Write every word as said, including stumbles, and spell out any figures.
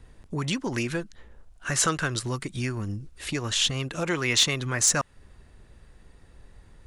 Would you believe it? I sometimes look at you and feel ashamed, utterly ashamed of myself.